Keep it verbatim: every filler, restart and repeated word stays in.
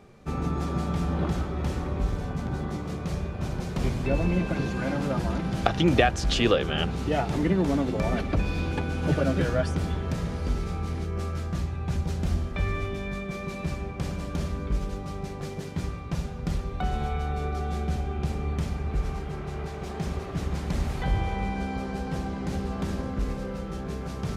Dude, yell at me if I just ran over that line. I think that's Chile, man. Yeah, I'm gonna go run over the line. Hope I don't get arrested.